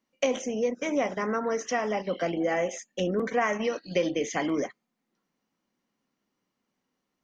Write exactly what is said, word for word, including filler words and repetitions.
El siguiente diagrama muestra a las localidades en un radio del de Saluda.